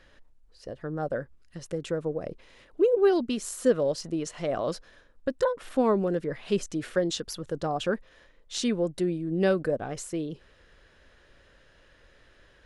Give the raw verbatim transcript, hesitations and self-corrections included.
said her mother, as they drove away. "We will be civil to these Hales, but don't form one of your hasty friendships with the daughter. She will do you no good, I see."